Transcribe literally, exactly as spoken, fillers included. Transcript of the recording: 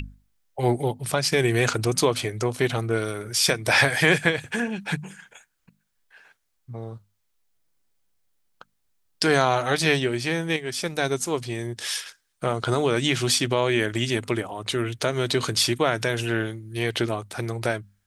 我我我发现里面很多作品都非常的现代。嗯，对啊，而且有一些那个现代的作品，呃，可能我的艺术细胞也理解不了，就是他们就很奇怪，但是你也知道，它能在